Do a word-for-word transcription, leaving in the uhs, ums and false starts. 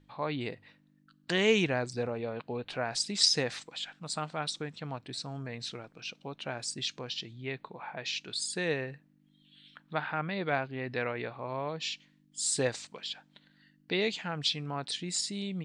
های غیر از ذرایع قطر اصلیش صفر باشن. مثلا فرض کنید که ماتریسمون به این صورت باشه، قطر اصلیش باشه یک و هشت و سه و همه بقیه درایه هاش صفر باشن. به یک همچین ماتریسی